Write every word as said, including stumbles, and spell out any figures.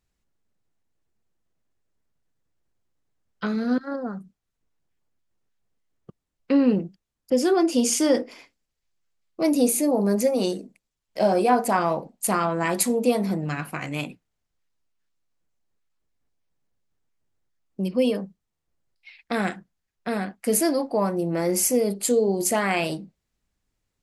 啊，嗯，可是问题是，问题是我们这里呃要找找来充电很麻烦呢。你会有啊啊？可是如果你们是住在